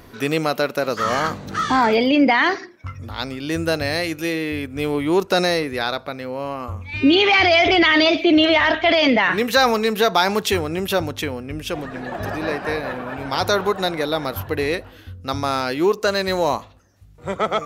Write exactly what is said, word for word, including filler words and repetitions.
ದಿನಿ ಮಾತಾಡ್ತಾ ಇರೋದು. ಹಾ, ಎಲ್ಲಿಂದ? ನಾನು ಇಲ್ಲಿಂದಾನೆ. ಇಲ್ಲಿ ನೀವು ಇವ್ರ ತಾನೆ? ಇದು ಯಾರಪ್ಪ ನೀವು? ನೀವ್ ಯಾರು ಹೇಳ್ರಿ, ನಾನು ಹೇಳ್ತೀನಿ. ನೀವು ಯಾರ ಕಡೆಯಿಂದ? ನಿಮಿಷ ಒಂದ್ ನಿಮಿಷ ಬಾಯ್ ಮುಚ್ಚಿ, ಒಂದ್ ನಿಮಿಷ ಮುಚ್ಚಿ, ಒಂದ್ ನಿಮಿಷ ಮುಚ್ಚಿ ಐತೆ. ನೀವು ಮಾತಾಡ್ಬಿಟ್ಟು ನನ್ಗೆಲ್ಲ ಮರ್ಸ್ಬಿಡಿ. ನಮ್ಮ ಇವ್ರ ತಾನೆ ನೀವು?